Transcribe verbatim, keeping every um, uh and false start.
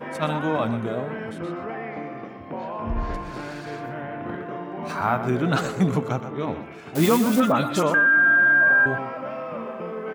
사는 거 아닌가요? 다들은 아닌 것 같고요. 이런 분들 많죠.